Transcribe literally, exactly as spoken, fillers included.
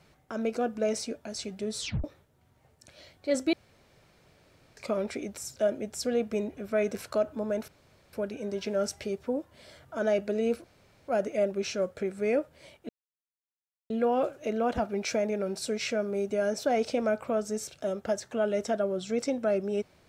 and may God bless you as you do so. There's been country it's um, it's really been a very difficult moment for the indigenous people, and I believe at the end we shall prevail. A lot, a lot have been trending on social media, and so I came across this um, particular letter that was written by me